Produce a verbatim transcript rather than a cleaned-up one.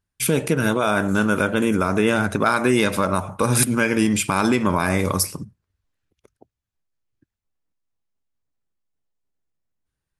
مش فاكرها بقى ان انا الاغاني العادية هتبقى عادية، فانا احطها في دماغي مش معلمة معايا اصلا.